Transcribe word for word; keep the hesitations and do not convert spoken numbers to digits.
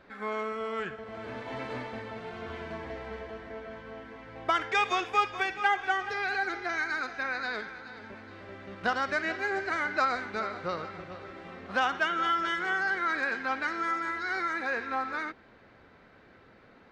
vơi. Bạn cứ vun vút Việt Nam đang